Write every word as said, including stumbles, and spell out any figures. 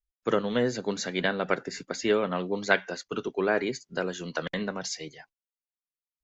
però només aconseguiran la participació en alguns actes protocol·laris de l'Ajuntament de Marsella.